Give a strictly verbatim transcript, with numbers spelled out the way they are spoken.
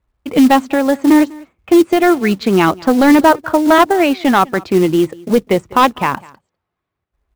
Investor listeners, consider reaching out to learn about collaboration opportunities with this podcast.